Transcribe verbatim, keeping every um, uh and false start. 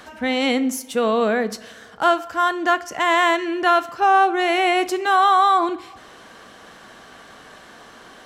Prince George, of conduct and of courage known,